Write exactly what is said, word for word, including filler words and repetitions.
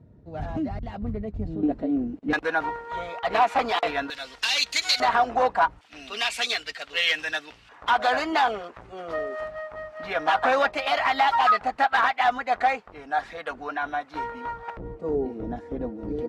da Allah abin da nake so da kai yanzu na zo eh na sanya yanzu na zo ai tun da na hango ka to na san yanzu ka zo eh yanzu na zo a garin nan jiya ma akwai wata yar alaka da ta taba hada mu da kai eh na sai da gona ma jiya biyu to na sai da gona